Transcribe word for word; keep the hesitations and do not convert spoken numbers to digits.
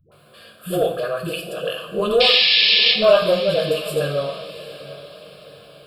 Fåglarna kvittrade, och då några gånger den däcksen och